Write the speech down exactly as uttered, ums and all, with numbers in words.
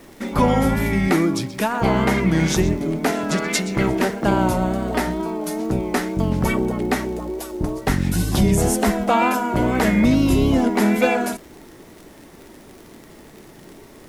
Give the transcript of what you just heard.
Confiou de cara no meu jeito de te tratar e quis escutar a minha conversa.